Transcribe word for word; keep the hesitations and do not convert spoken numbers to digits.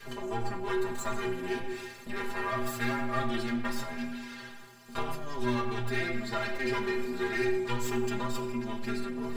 Pour reconnaître ton phrase annulée, il va falloir faire un deuxième passage. Dans un côté, vous arrêtez jamais, vous allez dans, sur, dans sur toutes vos pièces de bois.